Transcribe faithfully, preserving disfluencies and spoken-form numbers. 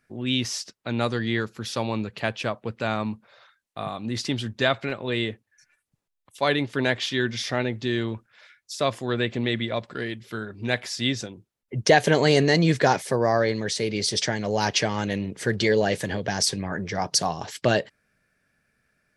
least another year for someone to catch up with them. Um, these teams are definitely fighting for next year, just trying to do stuff where they can maybe upgrade for next season. Definitely. And then you've got Ferrari and Mercedes just trying to latch on and for dear life and hope Aston Martin drops off. But